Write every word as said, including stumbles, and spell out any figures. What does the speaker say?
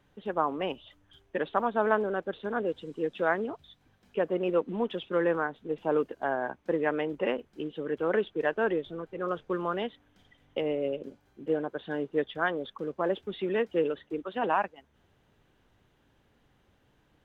que se va un mes. Pero estamos hablando de una persona de ochenta y ocho años que ha tenido muchos problemas de salud uh, previamente y sobre todo respiratorios. No tiene unos pulmones eh, de una persona de dieciocho años, con lo cual es posible que los tiempos se alarguen.